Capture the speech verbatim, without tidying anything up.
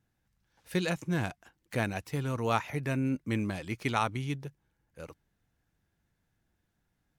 في الأثناء كان تيلر واحدا من مالك العبيد